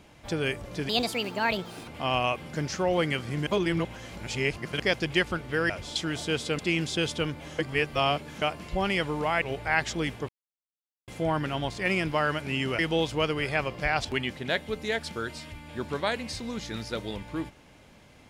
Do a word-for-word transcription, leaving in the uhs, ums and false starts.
To the to the industry regarding uh, controlling of humidity. Look at the different various through system, steam system. Got plenty of variety will actually perform in almost any environment in the U S. Whether we have a past. When you connect with the experts, you're providing solutions that will improve.